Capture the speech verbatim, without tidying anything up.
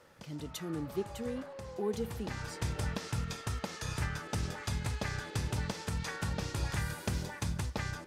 can determine victory or defeat.